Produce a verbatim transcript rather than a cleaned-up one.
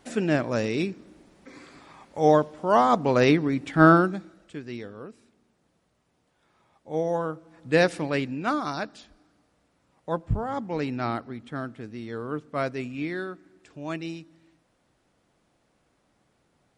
definitely or probably return to the earth, or definitely not or probably not return to the earth by the year twenty